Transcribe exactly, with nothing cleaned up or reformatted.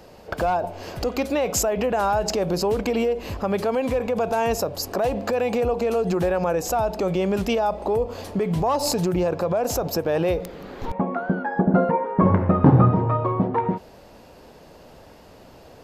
Car. तो कितने excited हैं आज के एपिसोड के लिए, हमें कमेंट करके बताएं। सब्सक्राइब करें खेलो खेलो, जुड़े रहें हमारे साथ, क्योंकि ये मिलती है आपको बिग बॉस से जुड़ी हर खबर सबसे पहले।